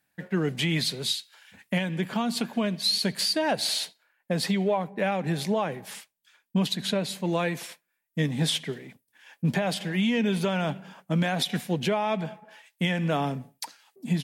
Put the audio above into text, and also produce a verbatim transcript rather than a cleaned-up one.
character of Jesus and the consequent success as he walked out his life, most successful life in history. And Pastor Ian has done a, a masterful job in uh, he's